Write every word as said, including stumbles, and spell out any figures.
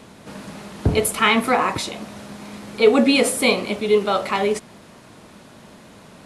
It's time for action. It would be a sin if you didn't vote Kylie